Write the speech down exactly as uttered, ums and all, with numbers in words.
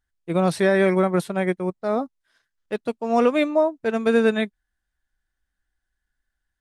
y conocías a alguna persona que te gustaba. Esto es como lo mismo, pero en vez de tener